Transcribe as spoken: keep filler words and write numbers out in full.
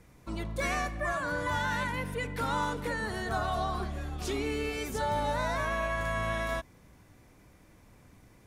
You dead for life, you conquered all, Jesus.